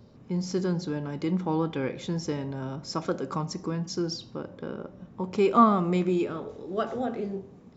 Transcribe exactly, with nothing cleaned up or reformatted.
incidents when I didn't follow directions and uh suffered the consequences but uh okay uh maybe uh what what in